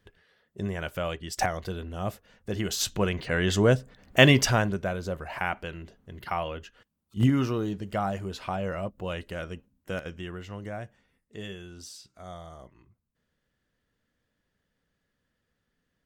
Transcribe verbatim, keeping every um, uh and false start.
in the N F L, like he's talented enough that he was splitting carries with. Anytime that that has ever happened in college, usually the guy who is higher up, like uh, the, the the original guy, is um,